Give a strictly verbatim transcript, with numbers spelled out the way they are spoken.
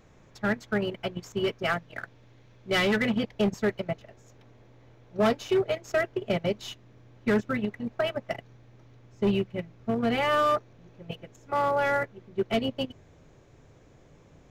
turn screen, and you see it down here. Now you're going to hit Insert Images. Once you insert the image, here's where you can play with it. So you can pull it out, you can make it smaller, you can do anything.